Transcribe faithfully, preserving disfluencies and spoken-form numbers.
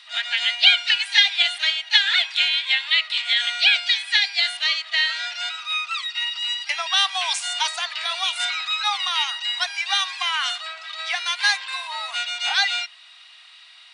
Nos vamos a Salcahuasi, Loma, Matibamba, Yananacu. ¡Ay!